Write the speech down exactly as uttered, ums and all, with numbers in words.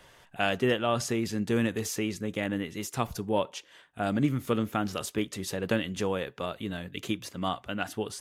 Uh, did it last season, doing it this season again, and it's, it's tough to watch. Um, and even Fulham fans that I speak to say they don't enjoy it, but you know it keeps them up, and that's what's